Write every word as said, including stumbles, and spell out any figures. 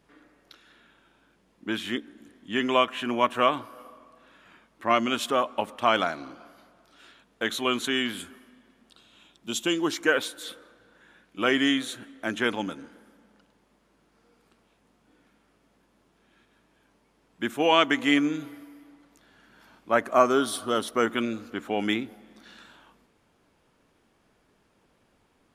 Miz Yingluck Shinawatra, Prime Minister of Thailand, Excellencies, distinguished guests, ladies and gentlemen. Before I begin, like others who have spoken before me,